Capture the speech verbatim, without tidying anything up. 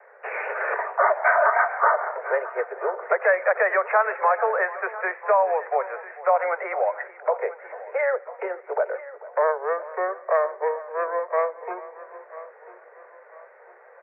Okay, okay, your challenge, Michael, is just do Star Wars voices, starting with Ewok. Okay, here is the weather.